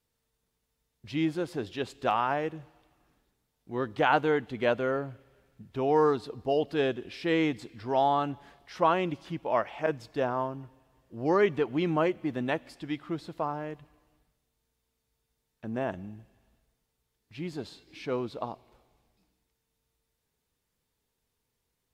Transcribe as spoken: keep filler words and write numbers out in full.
Jesus has just died. We're gathered together, doors bolted, shades drawn, trying to keep our heads down, worried that we might be the next to be crucified. And then Jesus shows up.